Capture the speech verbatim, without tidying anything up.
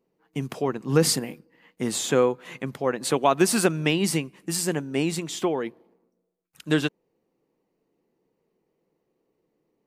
important. Listening is so important. So while this is amazing, this is an amazing story, there's a